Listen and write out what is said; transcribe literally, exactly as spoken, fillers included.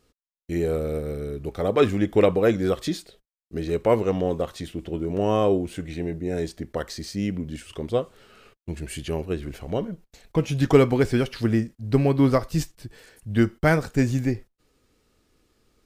Et euh, donc à la base, je voulais collaborer avec des artistes, mais j'avais pas vraiment d'artistes autour de moi, ou ceux que j'aimais bien, et c'était pas accessible, ou des choses comme ça. Donc je me suis dit, en vrai, je vais le faire moi-même. Quand tu dis collaborer, ça veut dire que tu voulais demander aux artistes de peindre tes idées?